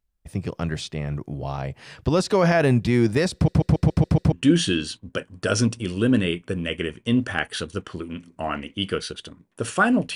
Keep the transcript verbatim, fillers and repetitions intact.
I think you'll understand why. But let's go ahead and do this. Reduces, but doesn't eliminate the negative impacts of the pollutant on the ecosystem. The final